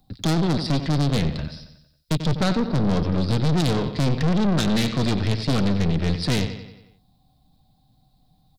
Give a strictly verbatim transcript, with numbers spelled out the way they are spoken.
todo el ciclo de ventas, equipado con módulos de video que incluyen manejo de objeciones de nivel C,